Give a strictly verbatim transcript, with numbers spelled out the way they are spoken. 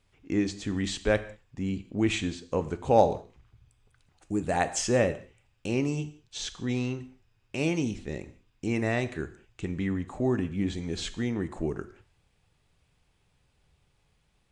is to respect the wishes of the caller. With that said, any screen, anything in Anchor can be recorded using this screen recorder.